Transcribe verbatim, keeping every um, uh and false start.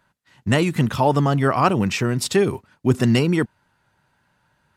Now you can call them on your auto insurance too with the Name Your